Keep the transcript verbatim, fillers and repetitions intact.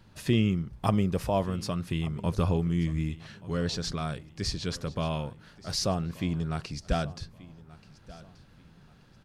theme, I mean the father and son theme of the whole movie, where it's just like, this is just about a son feeling like his dad